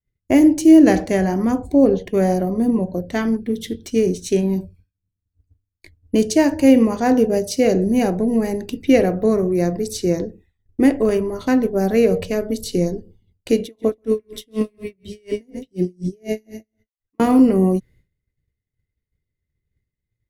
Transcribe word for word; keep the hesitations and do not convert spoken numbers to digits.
En tye latela ma pol twero me moko tam ducu tye i cinge. Ni cakke i mwaka alip acel mia abongwen ki pyera aboro wiye abicel me o i mwaka alip aryo ki abicel ki juko dul cung wi biye me piem iye ma onongo